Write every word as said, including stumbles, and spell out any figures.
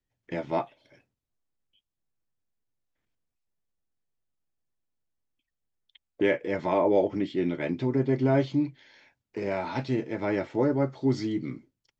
Er war er er war aber auch nicht in Rente oder dergleichen. Er hatte er war ja vorher bei ProSieben.